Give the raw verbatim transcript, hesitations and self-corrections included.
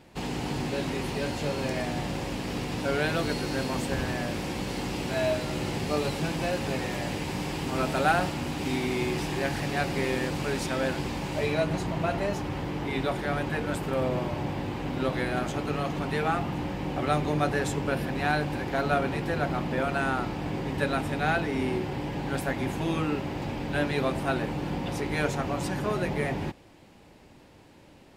del dieciocho de febrero, que tendremos en el Golden Center de Moratalá, y sería genial que fuerais a ver. Hay grandes combates y lógicamente nuestro, lo que a nosotros nos conlleva, habrá un combate súper genial entre Carla Benítez, la campeona internacional, y nuestra Kiful Noemi González. Así que os aconsejo de que